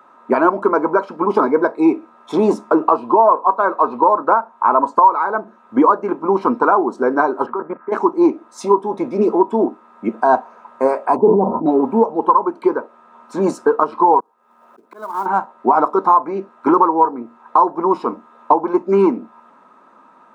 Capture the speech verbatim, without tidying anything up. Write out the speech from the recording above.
يعني انا ممكن ما اجيبلكش بولوشن، اجيب لك ايه؟ تريز، الاشجار، قطع الاشجار ده على مستوى العالم بيؤدي للبولوشن، تلوث، لان الاشجار دي بتاخد ايه؟ سي او اتنين تديني او اتنين. يبقى اجيب لك موضوع مترابط كده، تريز، الاشجار، اتكلم عنها وعلاقتها بجلوبال وارمنج او بولوشن او بالاثنين.